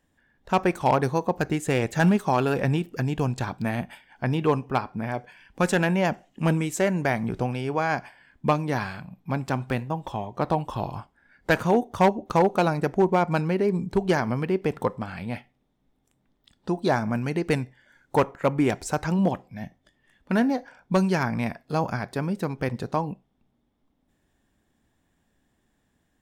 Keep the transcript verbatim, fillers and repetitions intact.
ถ้าไปขอเดี๋ยวเขาก็ปฏิเสธฉันไม่ขอเลยอันนี้อันนี้โดนจับนะอันนี้โดนปรับนะครับเพราะฉะนั้นเนี่ยมันมีเส้นแบ่งอยู่ตรงนี้ว่าบางอย่างมันจำเป็นต้องขอก็ต้องขอแต่เขาเขาเขากำลังจะพูดว่ามันไม่ได้ทุกอย่างมันไม่ได้เป็นกฎหมายไงทุกอย่างมันไม่ได้เป็นกฎระเบียบซะทั้งหมดนะเพราะนั้นเนี่ยบางอย่างเนี่ยเราอาจจะไม่จำเป็นจะต้อง